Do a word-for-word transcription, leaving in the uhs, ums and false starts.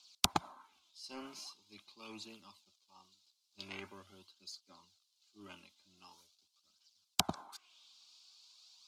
Since the closing of the plant, the neighborhood has gone through an economic depression.